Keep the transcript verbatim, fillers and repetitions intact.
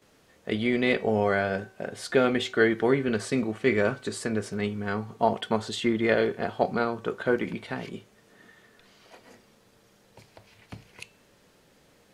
a unit or a, a skirmish group or even a single figure, just send us an email, artmasterstudio at hotmail dot co dot uk.